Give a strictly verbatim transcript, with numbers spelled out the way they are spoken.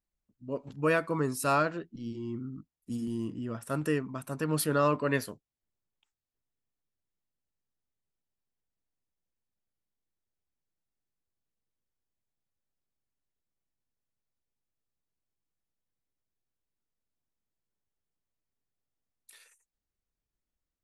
vo- voy a comenzar y, y, y bastante, bastante emocionado con eso.